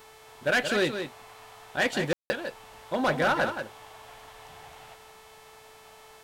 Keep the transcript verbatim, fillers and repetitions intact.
That actually, that actually I actually I did it. Oh my, oh god. my god.